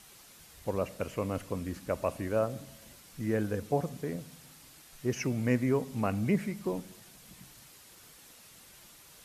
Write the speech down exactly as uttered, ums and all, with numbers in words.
por las personas con discapacidad, y el deporte es un medio magnífico